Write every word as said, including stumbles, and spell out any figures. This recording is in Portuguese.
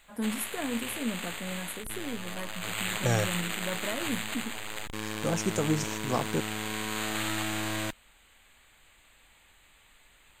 tão distante, assim, não tá tão inacessível, vai com um pouquinho de planejamento, é. dá pra ir. Eu acho que talvez lá pelo